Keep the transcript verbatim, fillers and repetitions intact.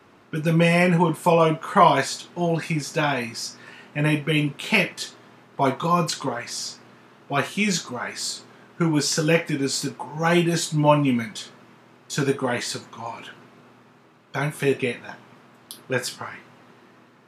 but the man who had followed Christ all his days and had been kept by God's grace, by his grace, who was selected as the greatest monument to the grace of God. Don't forget that. Let's pray.